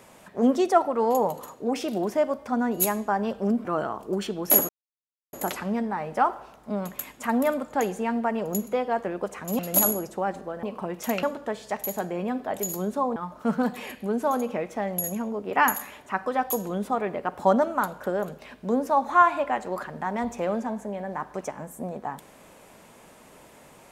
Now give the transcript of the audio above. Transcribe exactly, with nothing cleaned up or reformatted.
운기적으로 오십오 세부터는 이 양반이 운 들어요. 오십오 세부터 작년 나이죠. 음, 작년부터 이 양반이 운때가 들고 작년은 형국이 좋아지거든요. 걸쳐 있는 시작해서 내년까지 문서운 문서운이 결쳐 있는 형국이라 자꾸 자꾸 문서를 내가 버는 만큼 문서화 해가지고 간다면 재운 상승에는 나쁘지 않습니다.